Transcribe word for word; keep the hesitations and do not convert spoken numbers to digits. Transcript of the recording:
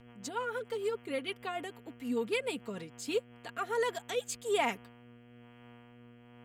जँ अहाँ कहियो क्रेडिट कार्डक उपयोगे नहि करैत छी तऽ अहाँ लग अछि किएक?